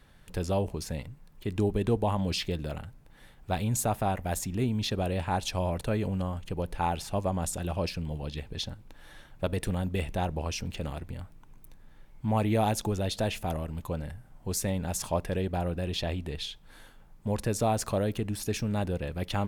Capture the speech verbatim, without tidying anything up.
مرتضی و حسین که دو به دو با هم مشکل دارن و این سفر وسیله‌ای میشه برای هر چهارتای اونا که با ترس‌ها و مسئله هاشون مواجه بشن و بتونن بهتر باهاشون کنار بیان. ماریا از گذشته‌اش فرار میکنه، حسین از خاطره برادر شهیدش، مرتضی از کارهایی که دوستشون نداره و کم